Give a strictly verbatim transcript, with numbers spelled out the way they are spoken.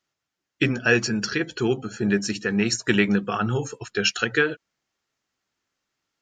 In Altentreptow befindet sich der nächstgelegene Bahnhof auf der Strecke